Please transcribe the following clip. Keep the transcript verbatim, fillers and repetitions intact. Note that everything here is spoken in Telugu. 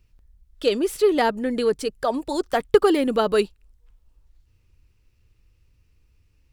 కెమిస్ట్రీ ల్యాబ్ నుండి వచ్చే కంపు తట్టుకోలేను బాబోయ్.